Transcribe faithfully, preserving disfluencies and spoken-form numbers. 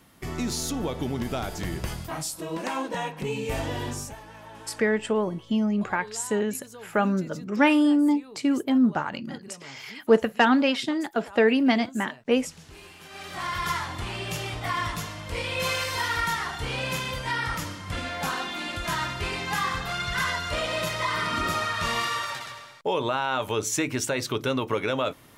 e sua comunidade. Pastoral da Criança. Spiritual and healing practices from the brain to embodiment, with the foundation of thirty-minute mat-based Olá, você que está escutando o programa